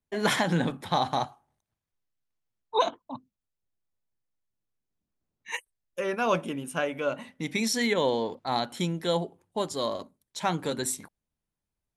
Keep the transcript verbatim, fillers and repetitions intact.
太烂了吧？哎，那我给你猜一个，你平时有啊、听歌或者唱歌的习惯？